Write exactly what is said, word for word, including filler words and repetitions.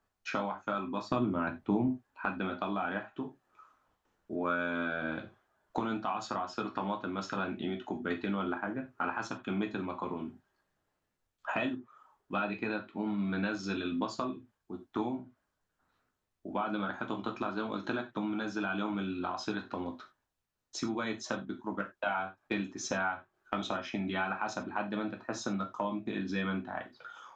تشوح فيها البصل مع الثوم لحد ما يطلع ريحته. وكون انت عصر عصير طماطم مثلا قيمة كوبايتين ولا حاجة على حسب كمية المكرونة. حلو. وبعد كده تقوم منزل البصل والثوم، وبعد ما ريحتهم تطلع زي ما قلت لك تقوم منزل عليهم العصير الطماطم. تسيبه بقى يتسبك ربع ساعة، تلت ساعة، خمسة وعشرين دقيقة على حسب، لحد ما انت تحس ان القوام تقل زي ما انت عايز.